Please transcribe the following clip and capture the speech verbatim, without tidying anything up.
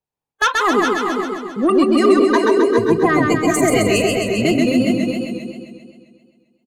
woni lewru al'umma hitaande kasere nde